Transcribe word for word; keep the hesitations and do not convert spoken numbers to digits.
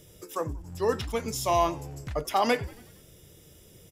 from George Clinton's song Atomic